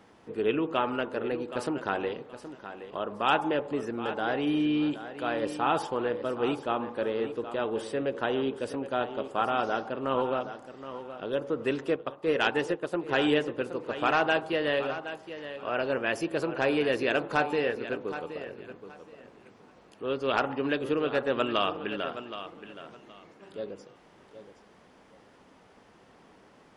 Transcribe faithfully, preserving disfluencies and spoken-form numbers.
घरेलू काम न करने की कसम खा ले कसम खा ले और बाद में अपनी जिम्मेदारी का एहसास होने पर वही काम करे, तो क्या गुस्से में खाई हुई कसम का कफारा अदा करना होगा? अगर तो दिल के पक्के इरादे से कसम खाई है तो फिर तो कफारा अदा किया जाएगा, और अगर वैसी कसम खाई है जैसी अरब खाते हैं तो फिर कोई कफारा नहीं। तो हर जुमले के शुरू में कहते हैं वल्लाह बिल्लाह, क्या कर सकते?